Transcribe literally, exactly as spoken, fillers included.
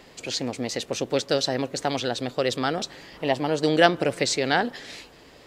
Los próximos meses, por supuesto, sabemos que estamos en las mejores manos, en las manos de un gran profesional.